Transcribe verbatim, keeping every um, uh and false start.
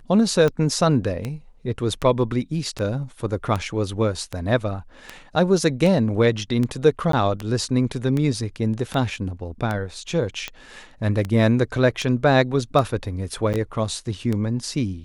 On a certain Sunday, it was probably Easter, for the crush was worse than ever, I was again wedged into the crowd listening to the music in the fashionable Paris church, and again the collection bag was buffeting its way across the human sea.